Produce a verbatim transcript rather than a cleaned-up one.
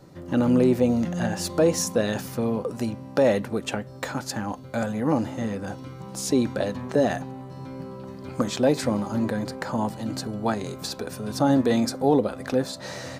And I'm leaving a space there for the bed which I cut out earlier on here, the seabed there, which later on I'm going to carve into waves. But for the time being it's all about the cliffs,